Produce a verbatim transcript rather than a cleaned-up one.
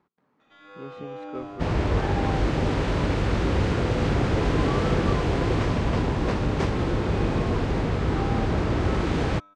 Using score